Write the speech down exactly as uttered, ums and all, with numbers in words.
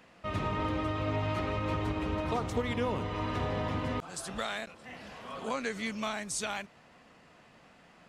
Clutch, what are you doing? Mister Bryant, I wonder if you'd mind signing.